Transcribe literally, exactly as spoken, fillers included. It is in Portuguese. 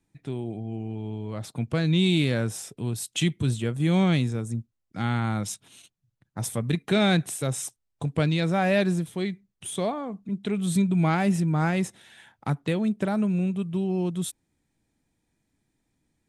o, as companhias, os tipos de aviões, as, as, as fabricantes, as companhias aéreas, e foi só introduzindo mais e mais até eu entrar no mundo do, dos